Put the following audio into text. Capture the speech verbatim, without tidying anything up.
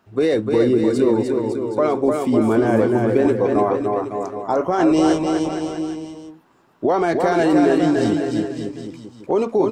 Bóyá ẹ̀gbọ́ yìí ní so kọ́lọ́n kó fi ìmọ̀nà rẹ̀ fún bẹ́ẹ̀ nìkan wa. Al-Qur'an ní wa ma kana lin-nabiyyi ó ní kò